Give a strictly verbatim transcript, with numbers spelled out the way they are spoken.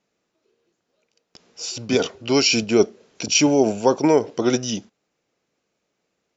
сбер дождь идет ты чего в окно погляди